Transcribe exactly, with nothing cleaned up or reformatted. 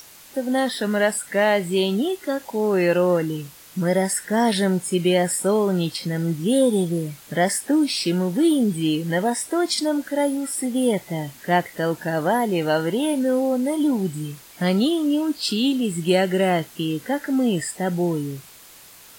В нашем рассказе никакой роли. Мы расскажем тебе о солнечном дереве, растущем в Индии на восточном краю света, как толковали во время оно люди. Они не учились географии, как мы с тобою.